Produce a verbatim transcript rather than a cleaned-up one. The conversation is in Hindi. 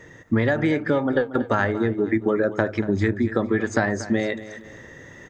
मेरा भी एक मतलब भाई है, वो भी बोल रहा था कि मुझे भी कंप्यूटर साइंस में